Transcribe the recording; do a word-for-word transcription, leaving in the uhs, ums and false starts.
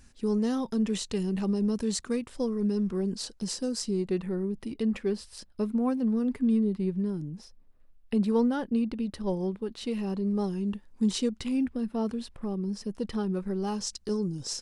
You will now understand how my mother's grateful remembrance associated her with the interests of more than one community of nuns, and you will not need to be told what she had in mind when she obtained my father's promise at the time of her last illness.